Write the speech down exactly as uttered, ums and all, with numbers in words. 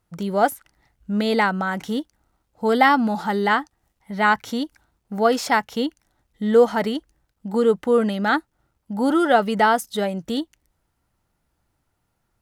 दिवस, मेला माघी, होला मोहल्ला, राखी, वैशाखी, लोहरी, गुरु पूर्णिमा, गुरु रविदास जयन्ती